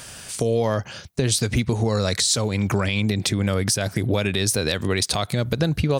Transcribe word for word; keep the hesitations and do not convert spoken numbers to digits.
for, there's the people who are like so ingrained into know exactly what it is that everybody's talking about, but then people